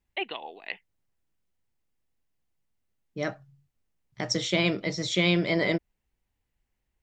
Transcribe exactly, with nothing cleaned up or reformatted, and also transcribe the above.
they go away. Yep. That's a shame. It's a shame. And, and